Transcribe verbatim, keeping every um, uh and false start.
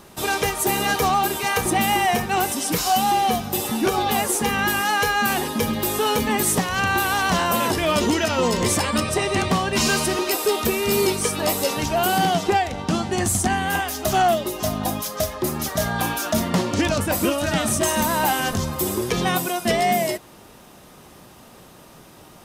Promesa de amor que hace nos hicimos. ¿Dónde están? ¿Dónde están? Esa noche de amor y placer que tuviste conmigo. ¿Qué? ¿Dónde están? Y los escuchas. ¿Dónde están? La promesa.